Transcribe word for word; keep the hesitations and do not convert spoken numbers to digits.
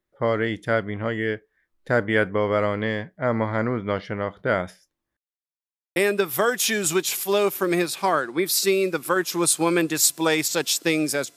پاره‌ای تبیین‌های طبیعت باورانه اما هنوز ناشناخته است. And the virtues which flow from his heart. We've seen the virtuous woman display such things as